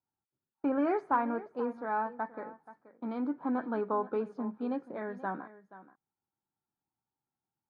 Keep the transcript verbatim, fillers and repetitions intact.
Failure signed with Azra Records, an independent label based in Phoenix, Arizona.